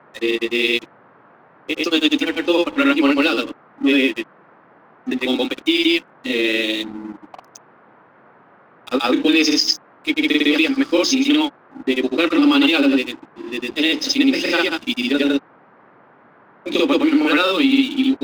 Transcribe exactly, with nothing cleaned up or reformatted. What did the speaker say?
Eh, esto de tener todo para el mismo lado, de, de competir, eh, a ver cuál es, qué creerías mejor, sino de buscar una manera de, de, de tener esa sinergia y tirar todo por el mismo lado y, y